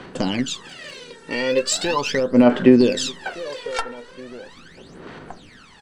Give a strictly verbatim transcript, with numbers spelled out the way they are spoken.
times, and it's still sharp enough to do this.